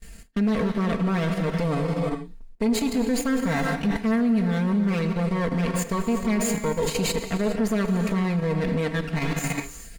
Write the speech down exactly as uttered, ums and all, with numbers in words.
I might regret it more if I did. Then she took herself up, inquiring in her own mind whether it might still be possible that she should ever preside in the drawing-room at Manor Place.